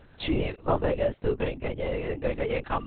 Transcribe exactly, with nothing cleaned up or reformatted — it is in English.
She, Omega, stupid, can you come?